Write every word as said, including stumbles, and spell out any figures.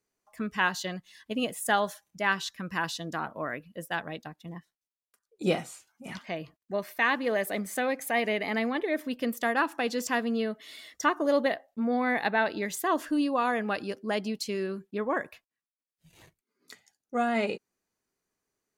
compassion. I think it's self dash compassion dot org. Is that right, Doctor Neff? Yes. Yeah. Okay. Well, fabulous. I'm so excited. And I wonder if we can start off by just having you talk a little bit more about yourself, who you are and what you, led you to your work. Right.